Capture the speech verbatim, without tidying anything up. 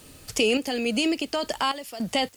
תלמידים מכיתות א' עד ט'